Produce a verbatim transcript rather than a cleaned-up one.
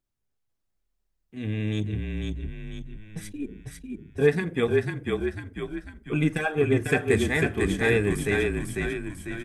Mm, sì, per esempio, per esempio, per esempio, l'Italia del Settecento, l'Italia del Seicento.